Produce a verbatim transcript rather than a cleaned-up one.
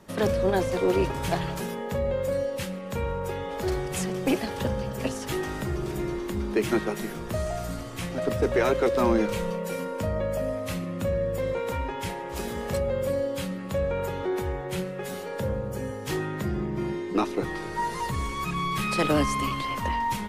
नफरत होना जरूरी होता है तो मुझसे भी नफरत नहीं कर सकती। देखना चाहती हो मैं तुमसे प्यार करता हूँ या नफरत? चलो आज देख लेते हैं।